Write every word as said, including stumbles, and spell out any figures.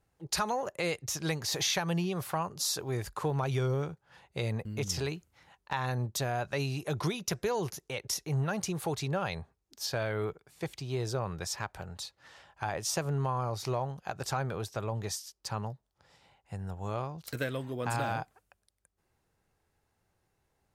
tunnel. It links Chamonix in France with Courmayeur in mm. Italy. And uh, they agreed to build it in nineteen forty-nine. So fifty years on, this happened. Uh, it's seven miles long. At the time, it was the longest tunnel in the world. Are there longer ones uh, now?